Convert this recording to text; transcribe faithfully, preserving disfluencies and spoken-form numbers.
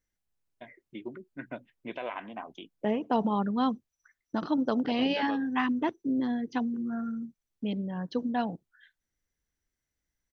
Chị cũng biết người ta làm như nào chị. Đấy, tò mò đúng không? Nó không giống Dạ vâng, cái dạ ờ, vâng. ram đất ờ, trong ờ, miền ờ, Trung đâu.